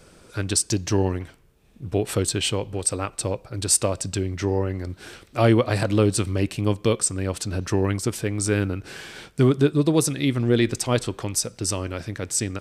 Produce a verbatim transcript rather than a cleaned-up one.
and just did drawing. Bought Photoshop, bought a laptop, and just started doing drawing. And I, I had loads of making of books, and they often had drawings of things in. And there, there, there wasn't even really the title concept design. I think I'd seen that